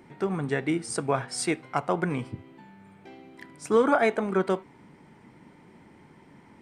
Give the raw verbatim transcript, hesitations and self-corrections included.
itu menjadi sebuah seed atau benih. Seluruh item GrowTube